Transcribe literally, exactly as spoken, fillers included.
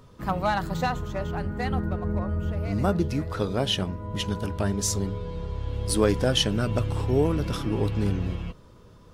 כמובן החשש הוא שיש אנטנות במקום שהן... מה בדיוק קרה שם בשנת אלפיים עשרים? זו הייתה השנה בה כל התחלואות נעלמו.